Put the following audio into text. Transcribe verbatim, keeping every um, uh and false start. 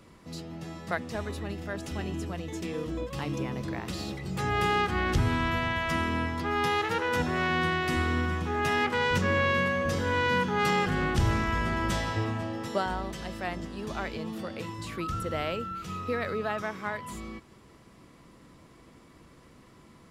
For October twenty-first, twenty twenty-two, I'm Deanna Gresh. Well, my friend, you are in for a treat today. Here at Revive Our Hearts,